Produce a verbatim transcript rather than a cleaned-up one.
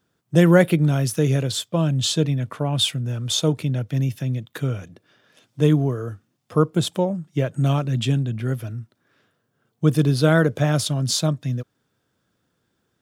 They recognized they had a sponge sitting across from them, soaking up anything it could. They were purposeful, yet not agenda-driven, with the desire to pass on something that